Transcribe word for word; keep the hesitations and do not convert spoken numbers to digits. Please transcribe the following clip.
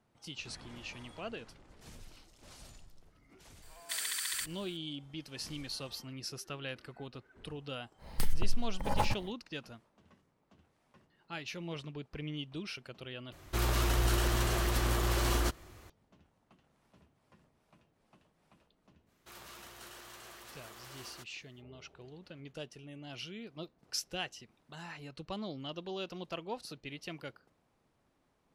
Практически ничего не падает. Ну и битва с ними, собственно, не составляет какого-то труда. Здесь может быть еще лут где-то. А, еще можно будет применить души, которые я на... Так, здесь еще немножко лута. Метательные ножи. Ну, кстати, а, я тупанул. Надо было этому торговцу перед тем, как